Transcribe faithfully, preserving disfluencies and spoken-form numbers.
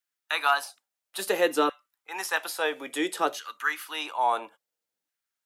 Hey guys, just a heads up, in this episode we do touch briefly on